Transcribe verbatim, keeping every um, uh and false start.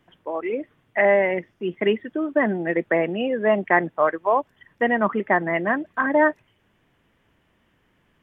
της πόλης. Ε, στη χρήση του δεν ρυπαίνει, δεν κάνει θόρυβο, δεν ενοχλεί κανέναν. Άρα